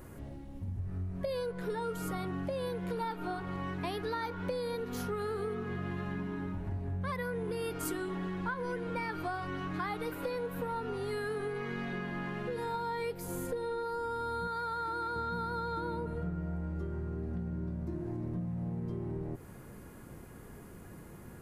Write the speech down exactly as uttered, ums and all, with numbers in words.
Being close and being clever ain't like being true. I don't need to, I will never hide a thing from you. Like some.